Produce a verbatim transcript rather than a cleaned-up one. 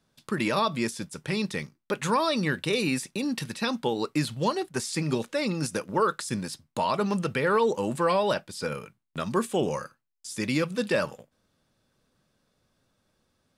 It's pretty obvious it's a painting. But drawing your gaze into the temple is one of the single things that works in this bottom of the barrel overall episode. Number four, City of the Devil.